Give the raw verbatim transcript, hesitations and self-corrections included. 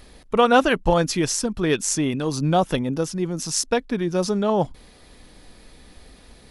But on other points he is simply at sea, knows nothing, and doesn't even suspect that he doesn't know.